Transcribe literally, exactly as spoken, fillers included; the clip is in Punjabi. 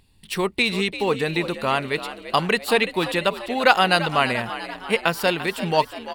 ਛੋਟੀ ਜਿਹੀ ਭੋਜਨ ਦੀ ਦੁਕਾਨ ਵਿੱਚ ਅੰਮ੍ਰਿਤਸਰੀ ਕੁਲਚੇ ਦਾ ਪੂਰਾ ਆਨੰਦ ਮਾਣਿਆ। ਇਹ ਅਸਲ ਵਿੱਚ ਮੌਕੇ